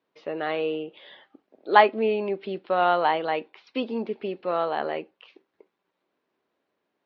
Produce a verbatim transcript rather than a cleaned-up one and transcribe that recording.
and I like meeting new people. I like speaking to people. I like